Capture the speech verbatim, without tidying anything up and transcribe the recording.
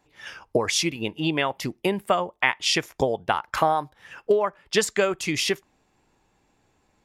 or shooting an email to info at shift gold dot com, or just go to shift